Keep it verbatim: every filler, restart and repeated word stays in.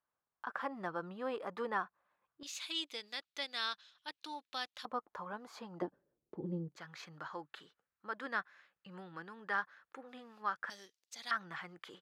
ꯑꯈꯟꯅꯕ ꯃꯤꯑꯣꯏ ꯑꯗꯨꯅ ꯏꯁꯩꯗ ꯅꯠꯇꯅ ꯑꯇꯣꯞꯄ ꯊꯕꯛ ꯊꯧꯔꯝꯁꯤꯡꯗ ꯄꯨꯛꯅꯤꯡ ꯆꯪꯁꯤꯟꯕ ꯍꯧꯈꯤ, ꯃꯗꯨꯅ ꯏꯃꯨꯡ ꯃꯅꯨꯡꯗ ꯄꯨꯛꯅꯤꯡ ꯋꯥꯈꯜ ꯆꯔꯥꯡꯅꯍꯟꯈꯤ꯫